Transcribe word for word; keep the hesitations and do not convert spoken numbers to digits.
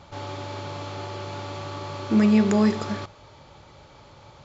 мне бойко